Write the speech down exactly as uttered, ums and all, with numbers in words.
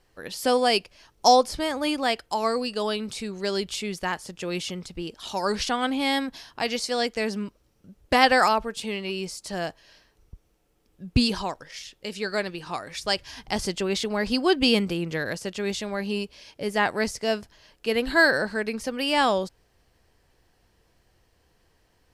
So, like, ultimately, like, are we going to really choose that situation to be harsh on him? I just feel like there's better opportunities to be harsh if you're going to be harsh. Like, a situation where he would be in danger, a situation where he is at risk of getting hurt or hurting somebody else.